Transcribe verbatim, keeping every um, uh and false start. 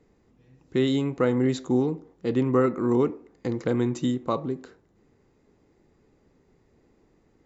Peiying Primary School Edinburgh Road and Clementi Public